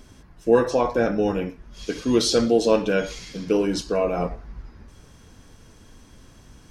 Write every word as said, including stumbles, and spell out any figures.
Four o'clock that morning, the crew assembles on deck and Billy is brought out.